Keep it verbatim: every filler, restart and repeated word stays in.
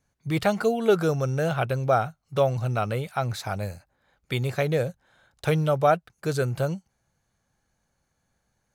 बिथांखौ लोगो मोननो हादोंबा दं होननानै आं सानो बेनिखायनो धन्यबाद गोजोनथों।